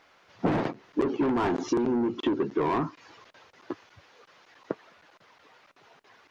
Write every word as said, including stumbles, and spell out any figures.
Would you mind seeing me to the door?